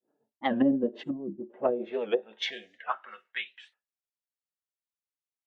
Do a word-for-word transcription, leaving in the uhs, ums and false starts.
and then the tune plays your little tune, couple of beats.